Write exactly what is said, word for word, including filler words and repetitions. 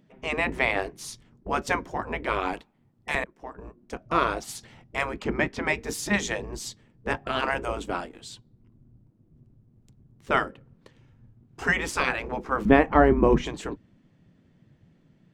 in advance what's important to God and important to us, and we commit to make decisions that honor those values. Third, pre-deciding will prevent our emotions from